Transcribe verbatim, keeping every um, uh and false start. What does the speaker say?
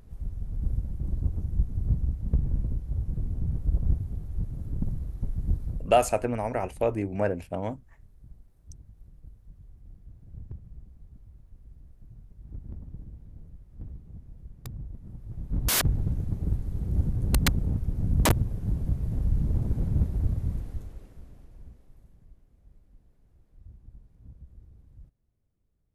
ضاع ساعتين من عمري على الفاضي وملل، فاهمة؟